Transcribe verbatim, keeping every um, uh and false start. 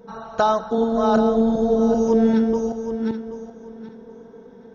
تقون